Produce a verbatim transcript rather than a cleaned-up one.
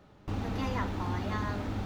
แล้วแกอยากขอยัง